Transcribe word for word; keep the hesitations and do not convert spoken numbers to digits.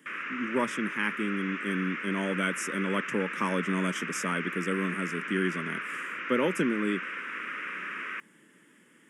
Russian hacking and, and, and all that's and electoral college and all that shit aside, because everyone has their theories on that. But ultimately,